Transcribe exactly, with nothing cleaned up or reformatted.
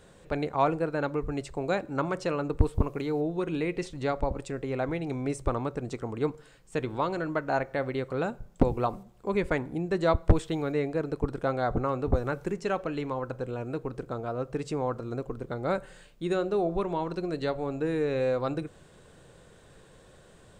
பண்ணி ஆளுங்கிறத எனபிள் பண்ணி வச்சுக்கோங்க. நம்ம சேனல் வந்து போஸ்ட் பண்ணக்கூடிய ஒவ்வொரு லேட்டஸ்ட் ஜாப் ஆப்பர்ச்சுனிட்டி எல்லாமே நீங்கள் மிஸ் பண்ணாமல் தெரிஞ்சுக்க முடியும். சரி வாங்க நண்பர் டேரெக்டாக வீடியோக்குள்ளே போகலாம். Okay fine. இந்த ஜாப் போஸ்டிங் வந்து எங்கே இருந்து கொடுத்துருக்காங்க அப்படின்னா வந்து பார்த்தீங்கன்னா திருச்சிராப்பள்ளி மாவட்டத்திலேருந்து கொடுத்துருக்காங்க. அதாவது திருச்சி மாவட்டத்திலேருந்து கொடுத்துருக்காங்க. இது வந்து ஒவ்வொரு மாவட்டத்துக்கும் இந்த ஜாப் வந்து வந்து